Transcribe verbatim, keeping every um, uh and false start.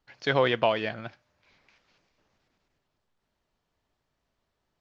最后也保研了。